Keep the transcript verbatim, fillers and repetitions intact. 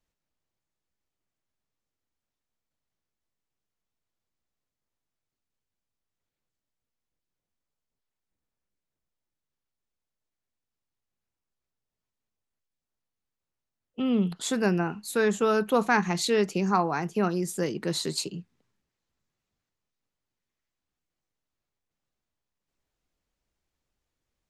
嗯，是的呢，所以说做饭还是挺好玩、挺有意思的一个事情。